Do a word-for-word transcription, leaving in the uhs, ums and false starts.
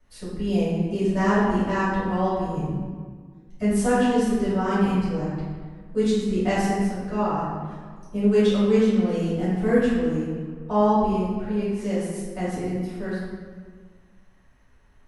So being is that of the act of all being. And such is the divine intellect, which is the essence of God, in which originally and virtually all being pre-exists as in its first